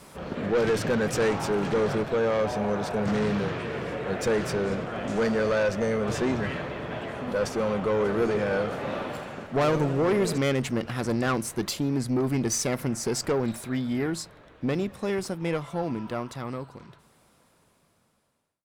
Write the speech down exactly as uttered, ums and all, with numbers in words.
What it's going to take to go through playoffs and what it's going to mean to, to take to win your last game of the season. That's the only goal we really have. While the Warriors management has announced the team is moving to San Francisco in three years, many players have made a home in downtown Oakland.